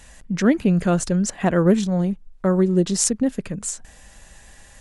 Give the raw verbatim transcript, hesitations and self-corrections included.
Drinking customs had originally a religious significance.